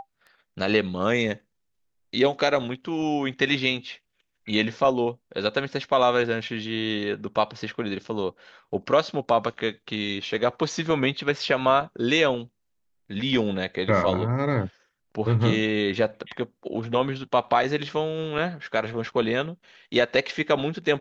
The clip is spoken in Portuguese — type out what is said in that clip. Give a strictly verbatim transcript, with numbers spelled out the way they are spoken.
na Alemanha. E é um cara muito inteligente. E ele falou exatamente essas palavras antes de, do Papa ser escolhido. Ele falou: o próximo Papa que, que chegar possivelmente vai se chamar Leão. Leon, né? Que ele falou. Cara. Aham. Porque já, porque os nomes dos papais eles vão, né? Os caras vão escolhendo. E até que fica muito tempo